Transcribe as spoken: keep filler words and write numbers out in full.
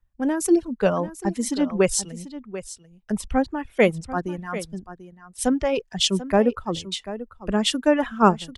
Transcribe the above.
When I was a little girl, I, a little I, visited girl I visited Wesley and surprised my friends by the announcement, by the announcement, someday I shall, someday go, to college, I shall go to college, but I shall go to Harvard.